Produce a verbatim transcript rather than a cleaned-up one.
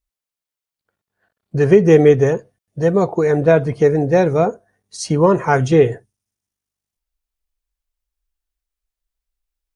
Di vê demê de, dema ku em derdikevin derve, sîwan hewce ye.